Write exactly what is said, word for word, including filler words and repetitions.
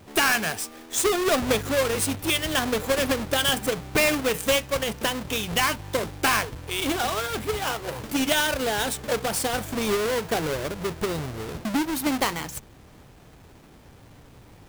ventanas. Son los mejores y tienen las mejores ventanas de P V C con estanqueidad total. ¿Y ahora qué hago? ¿Tirarlas o pasar frío o calor? Depende. Vivus Ventanas.